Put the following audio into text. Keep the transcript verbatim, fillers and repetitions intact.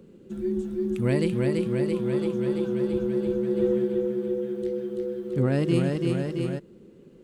Ready? Ready? Ready? Ready? Ready? Ready? Ready? Ready? Ready? Ready? Ready? Ready?